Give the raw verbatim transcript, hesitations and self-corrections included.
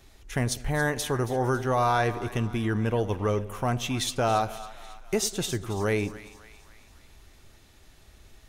transparent sort of overdrive. It can be your middle of the road crunchy stuff. It's just a great